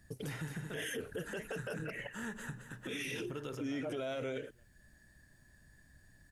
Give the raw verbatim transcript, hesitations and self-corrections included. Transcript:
Frutos sí, claro.